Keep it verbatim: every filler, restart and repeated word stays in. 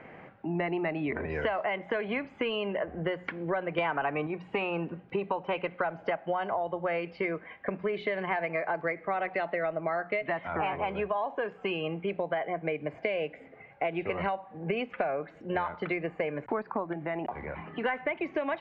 many, many years. many years. So, and so you've seen this run the gamut. I mean, you've seen people take it from step one all the way to completion and having a, a great product out there on the market. That's correct. And, and you've also seen people that have made mistakes, and you sure. can help these folks not yeah. to do the same mistake. Of course, called inventing. You guys, thank you so much.